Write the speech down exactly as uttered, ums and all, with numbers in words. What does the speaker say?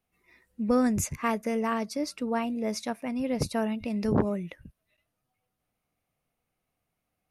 Burns has the largest wine list of any restaurant in the world.